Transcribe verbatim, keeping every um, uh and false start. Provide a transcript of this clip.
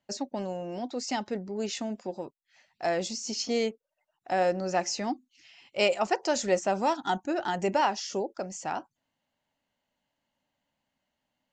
façon qu'on nous monte aussi un peu le bourrichon pour euh, justifier euh, nos actions. Et en fait, toi, je voulais savoir un peu un débat à chaud comme ça.